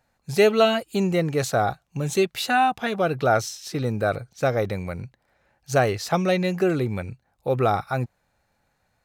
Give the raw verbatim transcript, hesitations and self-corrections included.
जेब्ला इन्डेन गेसआ मोनसे फिसा फाइबार ग्लास सिलिन्डार जागायदोंमोन, जाय सामलायनो गोरलैमोन, अब्ला आं